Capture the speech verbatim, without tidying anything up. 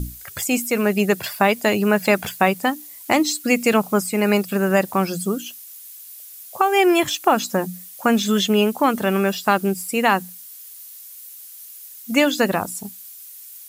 que preciso ter uma vida perfeita e uma fé perfeita antes de poder ter um relacionamento verdadeiro com Jesus? Qual é a minha resposta quando Jesus me encontra no meu estado de necessidade? Deus da graça,